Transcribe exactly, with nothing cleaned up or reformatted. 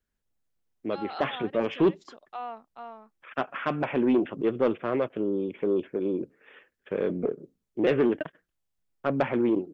ما اه بيفتحش اه عرفته الباراشوت عرفته اه اه ح- حبه حلوين، فبيفضل فاهمه في ال... في ال... في, ال... في ب- نازل لتحت حبه حلوين.